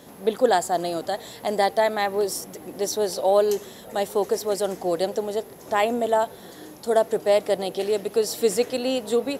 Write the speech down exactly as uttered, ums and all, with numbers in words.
बिल्कुल आसान नहीं होता and that time I was this was all my focus was on Kodam. तो मुझे टाइम मिला थोड़ा प्रिपेयर करने के लिए बिकॉज फिज़िकली जो भी